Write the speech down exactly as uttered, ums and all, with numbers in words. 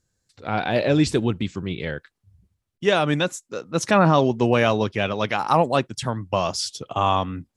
I, at least it would be for me, Eric. Yeah, I mean, that's that's kind of how the way I look at it. Like, I, I don't like the term bust. Um,